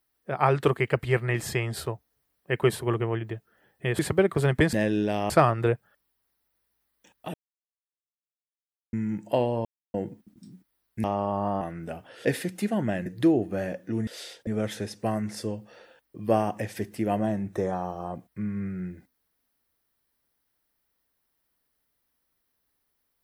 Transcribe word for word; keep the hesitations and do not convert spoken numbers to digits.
altro che capirne il senso. È questo quello che voglio dire. E vuoi sapere cosa ne pensi nella Sandre? Um, ho domanda. Effettivamente dove l'universo espanso va effettivamente a mm,